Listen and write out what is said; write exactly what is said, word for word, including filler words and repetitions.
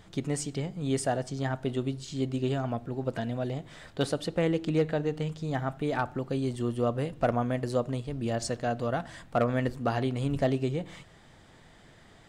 कितने सीटें हैं, ये सारा चीज़ यहाँ पे जो भी चीज़ें दी गई है हम आप लोगों को बताने वाले हैं। तो सबसे पहले क्लियर कर देते हैं कि यहाँ पे आप लोग का ये जो जॉब है परमानेंट जॉब नहीं है, बिहार सरकार द्वारा परमानेंट बहाली नहीं निकाली गई है।